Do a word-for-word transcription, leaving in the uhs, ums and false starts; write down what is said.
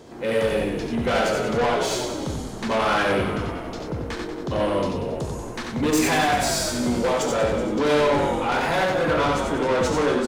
and you guys have watched my um, mishaps, you can watch what I do well. I have been an entrepreneur. I just want to